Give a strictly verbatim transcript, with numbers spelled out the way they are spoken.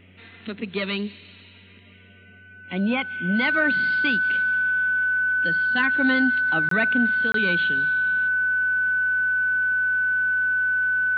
for forgiving, and yet never seek the sacrament of reconciliation.